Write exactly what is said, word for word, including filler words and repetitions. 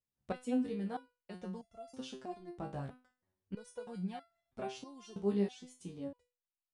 По тем временам это был просто шикарный подарок. Но с того дня прошло уже более шести лет.